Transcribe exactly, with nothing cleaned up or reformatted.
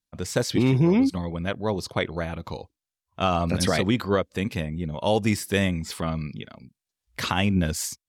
The Sesame Street mm-hmm. world was normal when that world was quite radical. Um, That's and right. So we grew up thinking, you know, all these things from, you know, kindness